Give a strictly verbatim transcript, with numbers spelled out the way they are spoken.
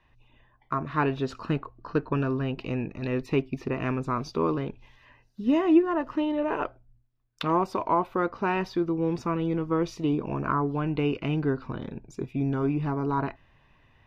um, how to just click click on the link and, and it'll take you to the Amazon store link. Yeah, you got to clean it up. I also offer a class through the Womb Sauna University on our one-day anger cleanse. If you know you have a lot of